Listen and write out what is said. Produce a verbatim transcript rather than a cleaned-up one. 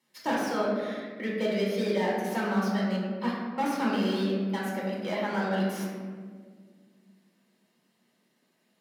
så brukade vi fira tillsammans med min pappas familj ganska mycket. Han har en väldigt